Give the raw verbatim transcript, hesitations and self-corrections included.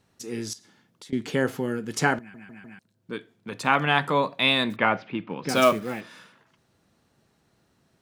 is to care for the tabernacle. The, the tabernacle and God's people. God's so, people, right.